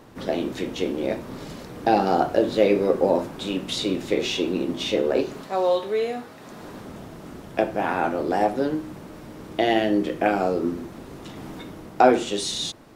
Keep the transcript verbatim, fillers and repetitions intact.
Plain, Virginia. Uh, they were off deep sea fishing in Chile. How old were you? About eleven. And um, I was just